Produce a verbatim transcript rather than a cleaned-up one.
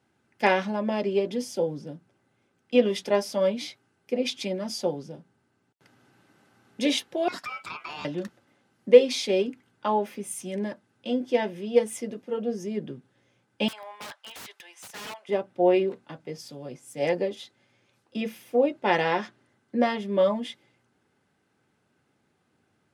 Carla Maria de Souza. Ilustrações, Cristina Souza. Disposto ao trabalho, deixei a oficina em que havia sido produzido, em uma instituição de apoio a pessoas cegas, e fui parar nas mãos